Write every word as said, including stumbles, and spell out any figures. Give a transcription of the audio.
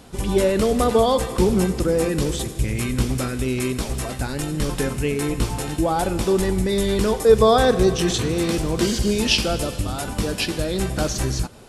Pieno ma va come un treno, sicché in un baleno guadagno terreno, non guardo nemmeno e va a Reggiseno, risguiscia da parte, accidenta se sa.